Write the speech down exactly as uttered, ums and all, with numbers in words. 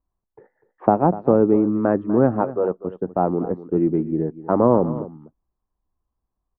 فقط صاحب این مجموعه حق داره پشت فرمون استوری بگیره. تمام.